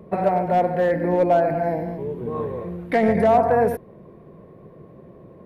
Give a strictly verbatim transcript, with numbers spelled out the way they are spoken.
डरते गोल आए हैं कहीं जाते